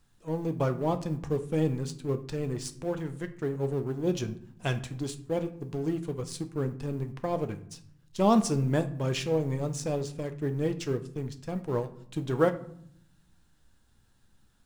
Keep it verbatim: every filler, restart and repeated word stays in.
only by wanton profaneness to obtain a sportive victory over religion and to discredit the belief of a superintending providence. Johnson meant by showing the unsatisfactory nature of things temporal to direct